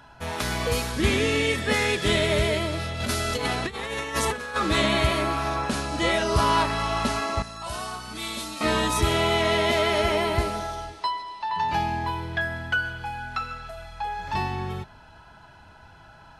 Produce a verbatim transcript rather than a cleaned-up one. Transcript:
Ik blieb bij dich, dit is voor mij, de lach op mijn gezicht.